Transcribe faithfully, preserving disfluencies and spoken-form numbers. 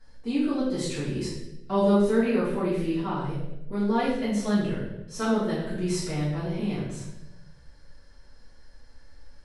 The eucalyptus trees, although thirty or forty feet high, were lithe and slender. Some of them could be spanned by the hands.